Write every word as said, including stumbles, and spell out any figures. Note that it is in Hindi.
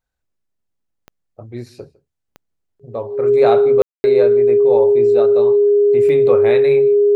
अभी स- डॉक्टर जी आप ही बताइए, अभी देखो ऑफिस जाता हूँ, टिफिन तो है नहीं।